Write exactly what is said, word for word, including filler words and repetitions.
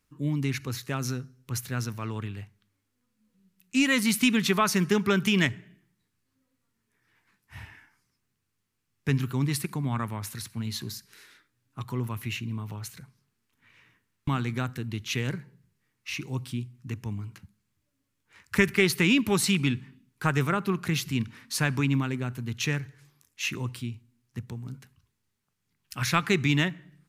unde își păstrează, păstrează valorile. Irezistibil ceva se întâmplă în tine. Pentru că unde este comoara voastră, spune Iisus, acolo va fi și inima voastră. Inima legată de cer și ochii de pământ. Cred că este imposibil ca adevăratul creștin să aibă inima legată de cer și ochii de pământ. Așa că e bine